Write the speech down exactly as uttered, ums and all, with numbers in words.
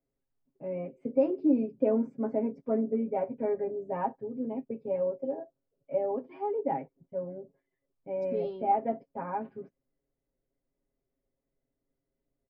É, você tem que ter um- uma certa disponibilidade para organizar tudo, né? Porque é outra, é outra realidade. Então, é, até Sim. adaptar tudo.